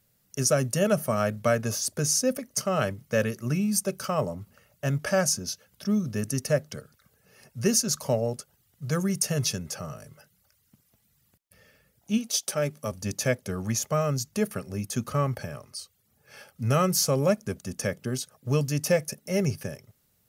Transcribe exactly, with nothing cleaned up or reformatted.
is identified by the specific time that it leaves the column and passes through the detector. This is called the retention time. Each type of detector responds differently to compounds. Non-selective detectors will detect anything.